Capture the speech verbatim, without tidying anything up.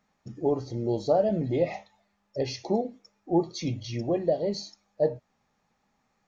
Ur telluẓ ara mliḥ acku ur tt-yeǧǧi wallaɣ-is ad d-tseɣ.